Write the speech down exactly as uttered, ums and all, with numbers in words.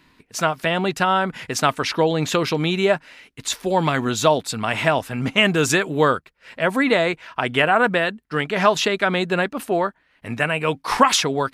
It's not family time. It's not for scrolling social media. It's for my results and my health. And man, does it work. Every day, I get out of bed, drink a health shake I made the night before, and then I go crush a workout